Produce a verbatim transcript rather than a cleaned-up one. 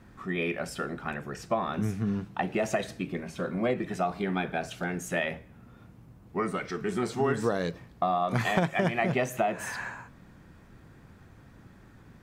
create a certain kind of response. Mm-hmm. I guess I speak in a certain way because I'll hear my best friend say, "What is that, your business voice?" Right. Um, and, I mean, I guess that's